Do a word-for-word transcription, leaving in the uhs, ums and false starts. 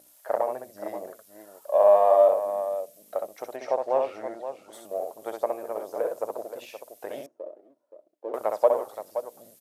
карманных денег, а, там что-то еще отложить смог. Ну, то есть там, например, за, за полтысячи, три, только на свадьбу,